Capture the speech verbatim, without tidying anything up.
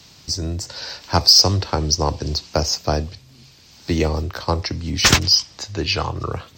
reasons have sometimes not been specified beyond contributions to the genre.